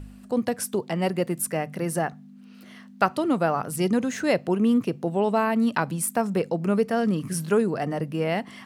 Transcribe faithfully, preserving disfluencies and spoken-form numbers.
v kontextu energetické krize. Tato novela zjednodušuje podmínky povolování a výstavby obnovitelných zdrojů energie